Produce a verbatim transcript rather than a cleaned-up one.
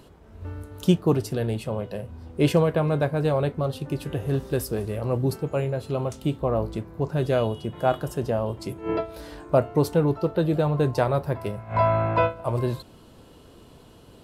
কি করেছিলেন এই সময়টায়? এই সময়টা আমরা দেখা যায় অনেক মানুষই কিছুটা হেল্পলেস হয়ে যায়, আমরা বুঝতে পারি না আসলে আমার কী করা উচিত, কোথায় যাওয়া উচিত, কার কাছে যাওয়া উচিত। বাট প্রশ্নের উত্তরটা যদি আমাদের জানা থাকে, আমাদের